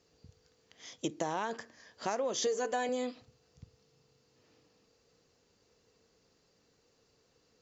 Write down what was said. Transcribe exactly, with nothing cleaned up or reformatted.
Итак, хорошее задание.